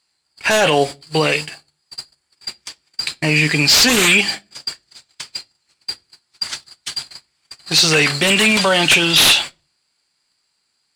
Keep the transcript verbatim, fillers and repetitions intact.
paddle blade. As you can see, this is a bending branches